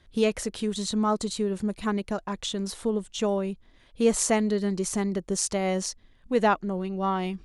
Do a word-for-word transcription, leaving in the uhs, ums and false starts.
He executed a multitude of mechanical actions full of joy. He ascended and descended the stairs, without knowing why.